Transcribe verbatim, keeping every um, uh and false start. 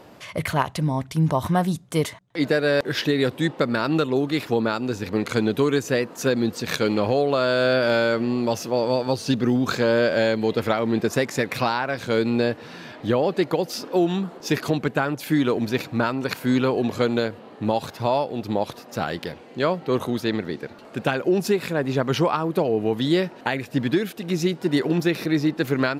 erklärte Martin Bachmann weiter. In dieser stereotypen Männerlogik, wo Männer sich durchsetzen können, sich können holen ähm, was, was, was sie brauchen, äh, wo der Frau den Sex erklären können. Ja, da geht es um sich kompetent zu fühlen, um sich männlich zu fühlen, um können Macht haben und Macht zeigen. Ja, durchaus immer wieder. Der Teil Unsicherheit ist aber schon auch da, wo wir eigentlich die bedürftige Seite, die unsichere Seite für Männer